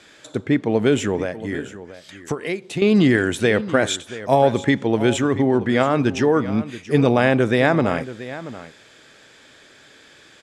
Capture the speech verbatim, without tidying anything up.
the people of Israel that year. For eighteen years they oppressed all the people of Israel who were beyond the Jordan in the land of the Ammonite.